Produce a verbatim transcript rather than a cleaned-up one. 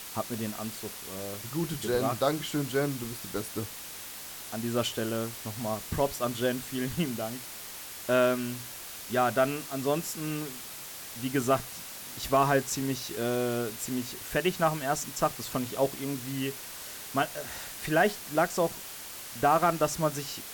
hat mir den Anzug äh, die gute Jen, gebracht. Dankeschön Jen, du bist die Beste. An dieser Stelle nochmal Props an Jen, vielen lieben Dank. Ähm, ja, dann ansonsten, wie gesagt, ich war halt ziemlich, äh, ziemlich fertig nach dem ersten Tag. Das fand ich auch irgendwie, man, äh, vielleicht lag es auch daran, dass man sich